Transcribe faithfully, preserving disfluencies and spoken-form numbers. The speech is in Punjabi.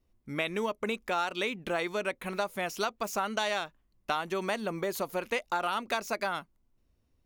ਮੈਨੂੰ ਆਪਣੀ ਕਾਰ ਲਈ ਡਰਾਈਵਰ ਰੱਖਣ ਦਾ ਫੈਸਲਾ ਪਸੰਦ ਆਇਆ ਤਾਂ ਜੋ ਮੈਂ ਲੰਬੇ ਸਫ਼ਰ 'ਤੇ ਆਰਾਮ ਕਰ ਸਕਾਂ।